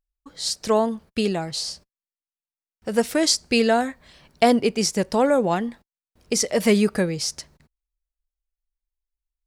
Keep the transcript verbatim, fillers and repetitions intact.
strong pillars. The first pillar, and it is the taller one, is the Eucharist.